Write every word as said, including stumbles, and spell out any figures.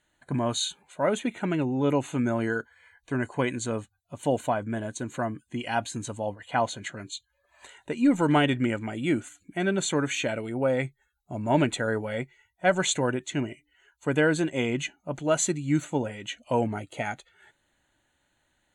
Jacamos, for I was becoming a little familiar through an acquaintance of a full five minutes and from the absence of all recalcitrance, that you have reminded me of my youth, and in a sort of shadowy way, a momentary way, have restored it to me. For there is an age, a blessed youthful age, O my cat,